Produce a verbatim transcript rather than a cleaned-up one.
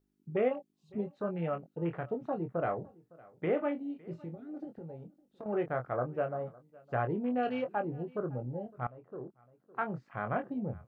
बे Smithsonian रैखाथुमसालिफोराव बेबायदि एसेबां जोथोनै संरैखा खालामजानाय जारिमिनारि आरिमुफोर मोननो हानायखौ आं सानाखैमोन।